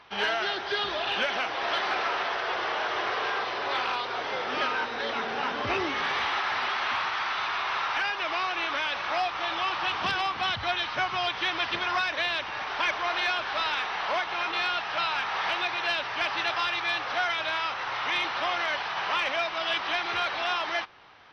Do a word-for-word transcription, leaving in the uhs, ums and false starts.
Yeah. Yeah. Pandemonium has broken loose. Oh my goodness, Turbo and Jim missing with the right hand. Piper on the outside. Orton on the outside. And look at this. Jesse the Body Ventura now being cornered by Hillbilly Jim and Uncle Elmer.